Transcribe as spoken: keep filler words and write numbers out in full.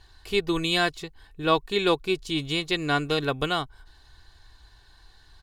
दुनिया च लौह्की-लौह्की चीजें च नंद लब्भना